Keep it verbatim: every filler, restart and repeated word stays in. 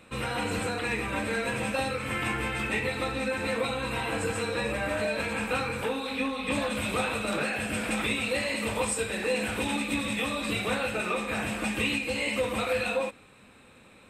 Se me deja, uy, uy, uy, igual hasta loca, y que con abre la boca.